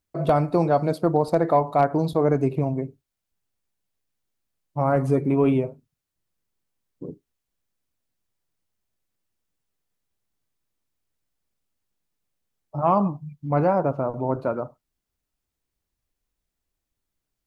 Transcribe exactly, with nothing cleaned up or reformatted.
आप जानते होंगे, आपने इस पे बहुत सारे कार्टून्स वगैरह देखे होंगे। हाँ एग्जैक्टली वही है। हाँ, मजा आता था बहुत ज्यादा।